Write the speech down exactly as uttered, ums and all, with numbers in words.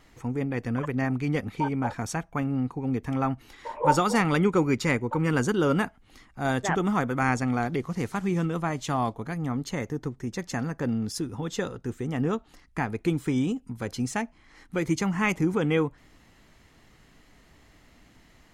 Phóng viên Đài Tiếng nói Việt Nam ghi nhận khi mà khảo sát quanh khu công nghiệp Thăng Long. Và rõ ràng là nhu cầu gửi trẻ của công nhân là rất lớn ạ. À, chúng dạ. tôi mới hỏi bà rằng là để có thể phát huy hơn nữa vai trò của các nhóm trẻ tư thục thì chắc chắn là cần sự hỗ trợ từ phía nhà nước, cả về kinh phí và chính sách. Vậy thì trong hai thứ vừa nêu,